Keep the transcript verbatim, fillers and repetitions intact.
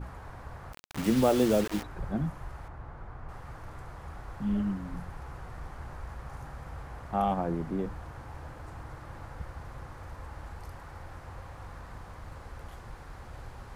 Gym वाले ज्यादा use करते हैं ना। हम्म। हाँ हाँ, ये भी है।